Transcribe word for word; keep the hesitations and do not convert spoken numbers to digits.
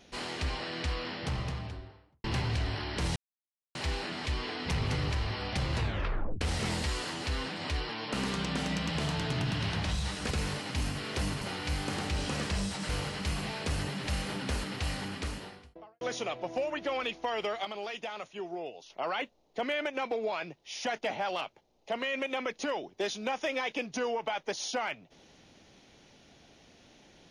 Listen up, before we go any further, I'm gonna lay down a few rules, alright? Commandment number one, shut the hell up. Commandment number two, there's nothing I can do about the sun.